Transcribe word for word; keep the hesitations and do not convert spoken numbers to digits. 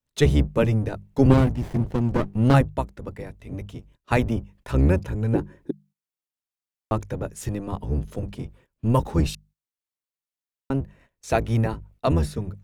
ꯆꯍꯤ ꯄꯔꯤꯡꯗ ꯀꯨꯃꯥꯔꯒꯤ ꯁꯤꯟꯐꯝꯗ ꯃꯥꯏꯄꯥꯛꯇꯕ ꯀꯌꯥ ꯊꯦꯡꯅꯈꯤ ꯍꯥꯏꯗꯤ ꯊꯪꯅ ꯊꯪꯅꯅ ꯄꯥꯛꯇꯕ ꯁꯤꯅꯦꯃꯥ ꯑꯍꯨꯝ ꯐꯣꯡꯈꯤ, ꯃꯈꯣꯏ ꯁꯥꯒꯤꯅꯥ ꯑꯃꯁꯨꯡ